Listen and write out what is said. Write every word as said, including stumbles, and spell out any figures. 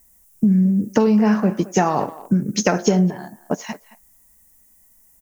嗯，都应该会比较嗯比较艰难，我猜猜。